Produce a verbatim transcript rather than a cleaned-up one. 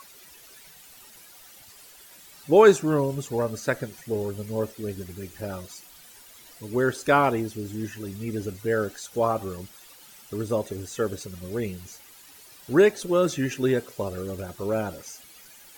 Loy's rooms were on the second floor in the north wing of the big house, but where Scotty's was usually neat as a barracks squad room, the result of his service in the Marines, Rick's was usually a clutter of apparatus.